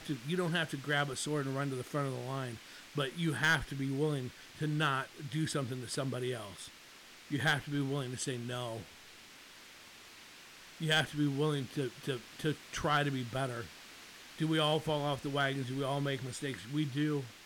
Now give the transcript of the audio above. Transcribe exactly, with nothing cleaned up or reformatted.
to, you don't have to grab a sword and run to the front of the line, but you have to be willing to not do something to somebody else. You have to be willing to say no. You have to be willing to, to, to try to be better. Do we all fall off the wagons? Do we all make mistakes? We do.